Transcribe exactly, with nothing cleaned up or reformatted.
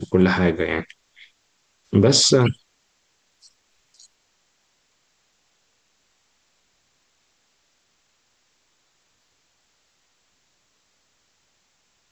في كل حاجة يعني. بس